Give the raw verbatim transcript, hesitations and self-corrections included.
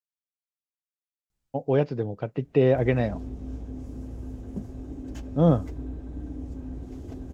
お、おやつでも買ってきてあげなよ。うん。